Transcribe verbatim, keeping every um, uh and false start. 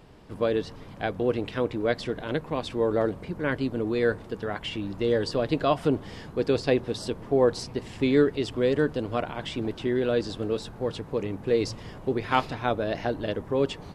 provided uh, both in County Wexford and across rural Ireland, people aren't even aware that they're actually there. So I think often with those type of supports, the fear is greater than what actually materialises when those supports are put in place. But we have to have a health-led approach.